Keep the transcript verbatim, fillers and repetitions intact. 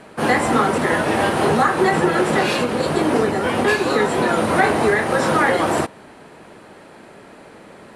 Ness Monster. The Loch Ness Monster was awakened more than thirty years ago, right here at Busch Gardens.